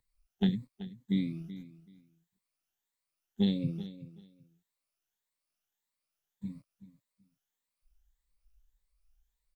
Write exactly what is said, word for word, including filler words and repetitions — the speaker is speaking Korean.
음, 음, 음, 음,